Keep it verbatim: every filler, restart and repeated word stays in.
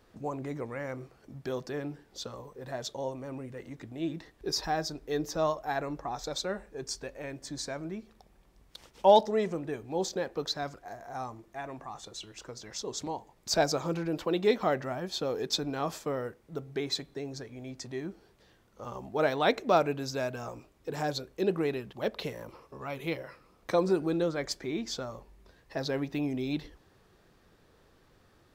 one gig of RAM built in, so it has all the memory that you could need. This has an Intel Atom processor. It's the N two seventy. All three of them do. Most netbooks have um, Atom processors because they're so small. This has a one hundred twenty gig hard drive, so it's enough for the basic things that you need to do. Um, what I like about it is that um, it has an integrated webcam right here. Comes with Windows X P, so has everything you need.